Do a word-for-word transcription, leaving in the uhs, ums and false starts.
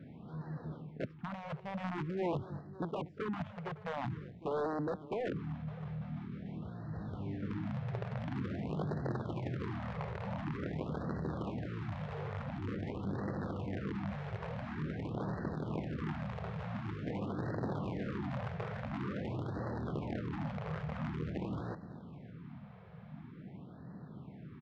It's twenty or thirty reviews. We've got so much to get through. So let's go.